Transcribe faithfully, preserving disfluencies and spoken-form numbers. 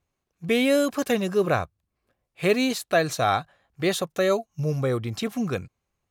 बेयो फोथायनो गोब्राब, हेरी स्टाइल्सआ बे सप्तायाव मुम्बाइआव दिन्थिफुंगोन!